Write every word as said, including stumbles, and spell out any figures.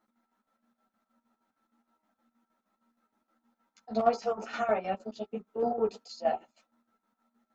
And I told Harry I thought I'd be bored to death.